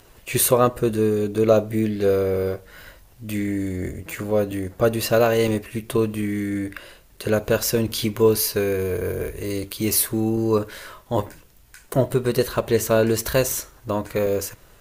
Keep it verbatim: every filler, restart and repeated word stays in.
Tu sors un peu de, de la bulle euh, du, tu vois, du, pas du salarié, mais plutôt du, de la personne qui bosse euh, et qui est sous, on, on peut peut-être appeler ça le stress. Donc, euh, c'est-